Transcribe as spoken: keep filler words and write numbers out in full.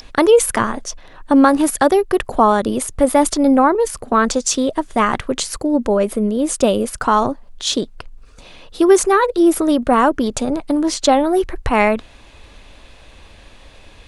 Andy Scott, among his other good qualities, possessed an enormous quantity of that which schoolboys in these days call cheek. He was not easily browbeaten and was generally prepared